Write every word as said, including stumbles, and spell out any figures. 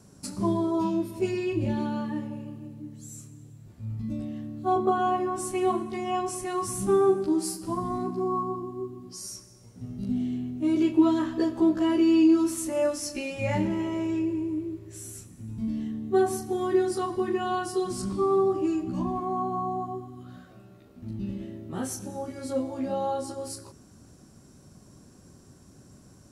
Confiais, amai o Senhor Deus, seus santos todos. Ele guarda com carinho seus fiéis, mas pune os orgulhosos com rigor, mas pune os orgulhosos com